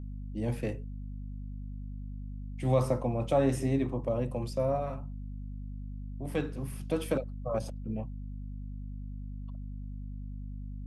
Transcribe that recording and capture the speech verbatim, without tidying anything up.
Bien fait. Tu vois ça comment? Tu as essayé de préparer comme ça? Vous faites, vous- toi, tu fais la préparation comment?